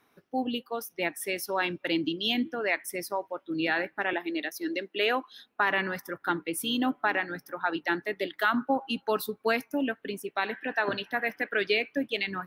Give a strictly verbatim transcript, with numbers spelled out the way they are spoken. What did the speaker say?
públicos, de acceso a emprendimiento, de acceso a oportunidades para la generación de empleo, para nuestros campesinos, para nuestros habitantes del campo y, por supuesto, los principales protagonistas de este proyecto y quienes nos